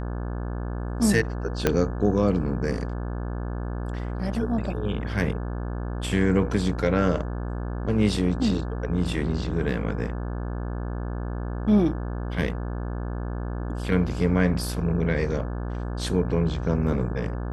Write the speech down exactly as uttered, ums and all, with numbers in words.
生徒たちは学校があるので、基本的に、はい、じゅうろくじからにじゅういちじとかにじゅうにじぐらいまで、うん、はい、基本的に毎日そのぐらいが仕事の時間なので、